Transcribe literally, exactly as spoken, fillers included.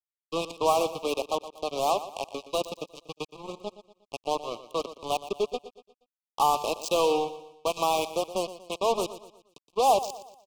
Doing Dwyer is a way to help each other out, and there's less of an individualism and more of a sort of collectivism. Um, and so when my grandparents came over to the U S,